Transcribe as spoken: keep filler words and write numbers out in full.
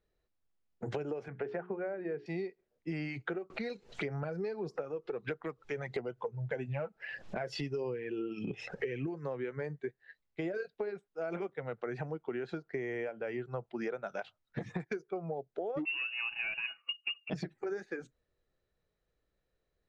Pues los empecé a jugar y así, y creo que el que más me ha gustado, pero yo creo que tiene que ver con un cariño, ha sido el el uno, obviamente. Que ya después, algo que me parecía muy curioso es que Aldair no pudiera nadar. Es como, ¿por? Si puedes... Es...